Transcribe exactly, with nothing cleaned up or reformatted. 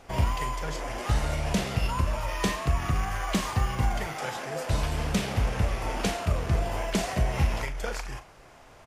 Can't touch me. Can't touch this. Can't touch this.